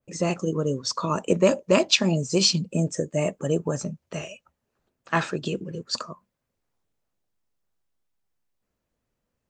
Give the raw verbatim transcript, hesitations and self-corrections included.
exactly what it was called. It, that, that transitioned into that, but it wasn't that. I forget what it was called.